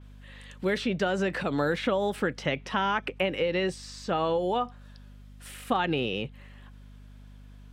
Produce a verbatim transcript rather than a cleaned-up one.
where she does a commercial for TikTok, and it is so funny.